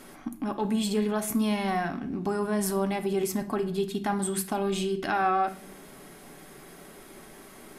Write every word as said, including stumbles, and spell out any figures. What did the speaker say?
objížděli vlastně bojové zóny a viděli jsme, kolik dětí tam zůstalo žít a